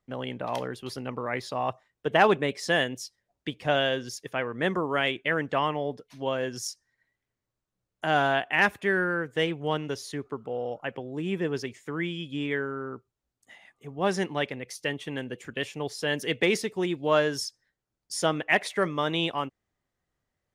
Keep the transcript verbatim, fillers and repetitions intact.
million dollars was the number I saw. But that would make sense because if I remember right, Aaron Donald was uh, after they won the Super Bowl, I believe it was a three-year. It wasn't like an extension in the traditional sense. It basically was some extra money on